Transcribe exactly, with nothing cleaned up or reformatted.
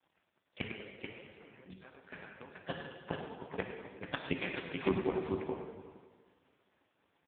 Así que fútbol, fútbol.